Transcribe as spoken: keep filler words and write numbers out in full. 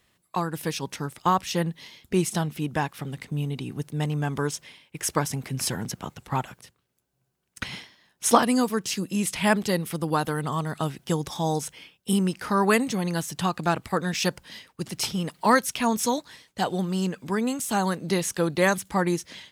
artificial turf option based on feedback from the community, with many members expressing concerns about the product. Sliding over to East Hampton for the weather in honor of Guildhall's Amy Kerwin, joining us to talk about a partnership with the Teen Arts Council that will mean bringing silent disco dance parties